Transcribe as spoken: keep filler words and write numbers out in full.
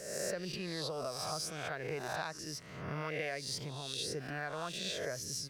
seventeen years old, I was hustling, trying to pay the taxes, and one day I just came home and she said, "Man, I don't want you to stress. This is